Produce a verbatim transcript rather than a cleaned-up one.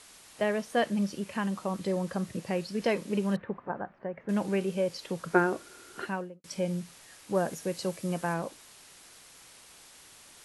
there are certain things that you can and can't do on company pages. We don't really want to talk about that today because we're not really here to talk about how LinkedIn works. We're talking about